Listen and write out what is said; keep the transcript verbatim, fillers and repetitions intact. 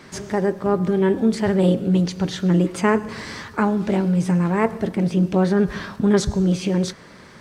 Cada cop donen un servei menys personalitzat a un preu més elevat perquè ens imposen unes comissions.